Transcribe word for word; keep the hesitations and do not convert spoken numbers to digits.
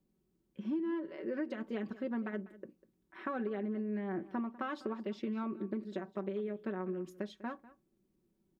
هنا رجعت يعني تقريبا بعد حوالي يعني من ثمانية عشر لواحد وعشرين يوم البنت رجعت طبيعية وطلعوا من المستشفى.